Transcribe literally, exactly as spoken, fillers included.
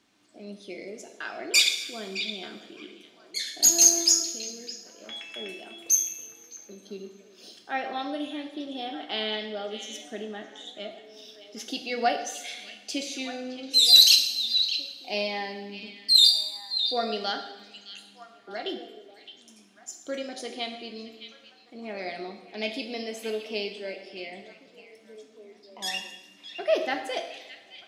And here's our next one, Pampy. Uh, okay, where's the video? There we go. Pretty cutie. Alright, well, I'm going to hand feed him, and, well, this is pretty much it. Just keep your wipes, tissues, and formula ready. It's pretty much like hand feeding any other animal. And I keep him in this little cage right here. Uh, okay, that's it.